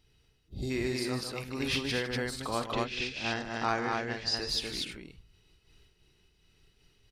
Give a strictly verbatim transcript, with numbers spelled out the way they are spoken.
He is of English, German, Scottish, and Irish ancestry.